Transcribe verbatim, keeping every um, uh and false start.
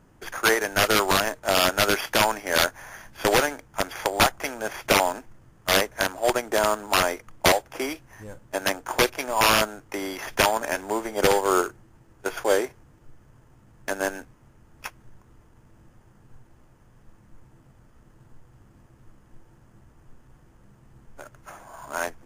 Just create another uh, another stone here. So what I'm, I'm selecting this stone, right? I'm holding down my Alt key, yeah. and then clicking on the stone and moving it over this way, and then I